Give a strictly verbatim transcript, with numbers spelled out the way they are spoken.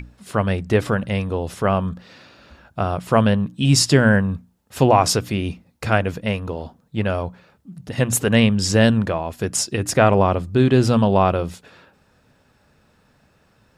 from a different angle, from uh, from an Eastern philosophy kind of angle, you know, hence the name Zen golf. It's it's got a lot of Buddhism, a lot of